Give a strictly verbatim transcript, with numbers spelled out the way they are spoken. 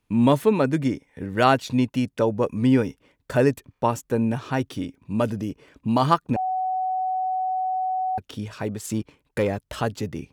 ꯃꯐꯝ ꯑꯗꯨꯒꯤ ꯔꯥꯖꯅꯤꯇꯤ ꯇꯧꯕ ꯃꯤꯑꯣꯏ ꯈꯥꯂꯤꯗ ꯄꯥꯁꯇꯟꯅ ꯍꯥꯏꯈꯤ ꯃꯗꯨꯗꯤ ꯃꯍꯥꯛꯅ ꯍꯥꯏꯕꯁꯤ ꯀꯌꯥ ꯊꯥꯖꯗꯦ꯫